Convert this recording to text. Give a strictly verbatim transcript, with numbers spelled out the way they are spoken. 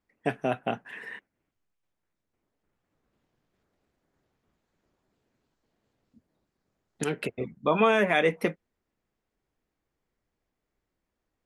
Ok, vamos a dejar este